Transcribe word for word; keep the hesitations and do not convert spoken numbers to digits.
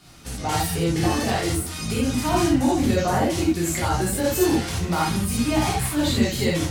Was im Lager ist, den tollen Mobile-Ball gibt es gratis dazu. Machen Sie Ihr Extraschnittchen.